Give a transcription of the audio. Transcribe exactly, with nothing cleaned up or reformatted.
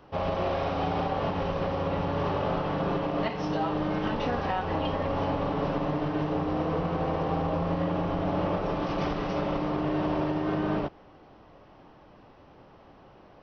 Next stop, Hunter Avenue.